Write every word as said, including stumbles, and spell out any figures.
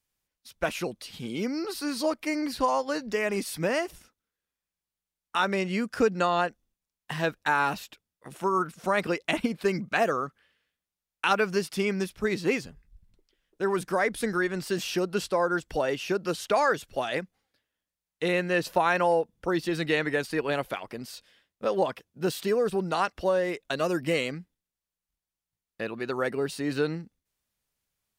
Special teams is looking solid. Danny Smith. I mean, you could not have asked for, frankly, anything better out of this team this preseason. There was gripes and grievances. Should the starters play? Should the stars play in this final preseason game against the Atlanta Falcons? But look, the Steelers will not play another game. It'll be the regular season